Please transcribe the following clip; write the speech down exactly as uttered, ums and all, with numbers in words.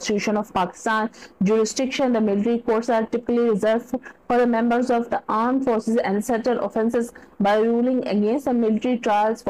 Constitution of Pakistan jurisdiction. The military courts are typically reserved for the members of the armed forces and settle offences by ruling against the military trials